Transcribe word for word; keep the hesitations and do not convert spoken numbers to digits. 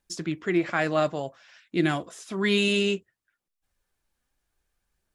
to be pretty high level, you know, three